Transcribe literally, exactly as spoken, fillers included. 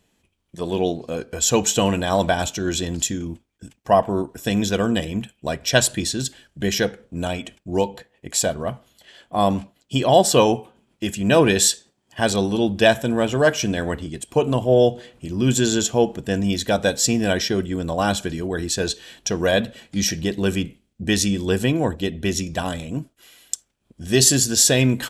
the little uh, soapstone and alabasters into proper things that are named, like chess pieces, bishop, knight, rook, et cetera. Um, he also, if you notice, has a little death and resurrection there. When he gets put in the hole, he loses his hope, but then he's got that scene that I showed you in the last video where he says to Red, you should get livy, busy living or get busy dying. This is the same